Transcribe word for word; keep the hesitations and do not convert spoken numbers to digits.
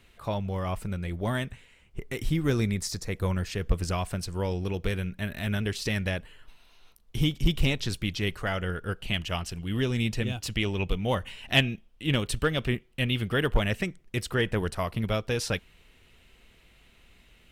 call more often than they weren't. He really needs to take ownership of his offensive role a little bit and, and, and understand that he he can't just be Jay Crowder or Cam Johnson. We really need him yeah. to be a little bit more. And, you know, to bring up an even greater point, I think it's great that we're talking about this. Like,